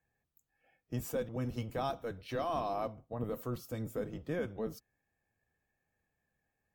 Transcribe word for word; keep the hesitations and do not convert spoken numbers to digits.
He said when he got the job, one of the first things that he did was